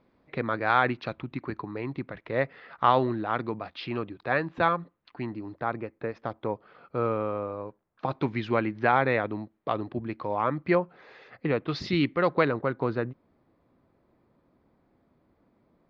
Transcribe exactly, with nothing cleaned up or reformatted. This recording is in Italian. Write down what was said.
che magari c'ha tutti quei commenti perché ha un largo bacino di utenza, quindi un target è stato eh, fatto visualizzare ad un, ad un pubblico ampio. E gli ho detto sì, però quello è un qualcosa di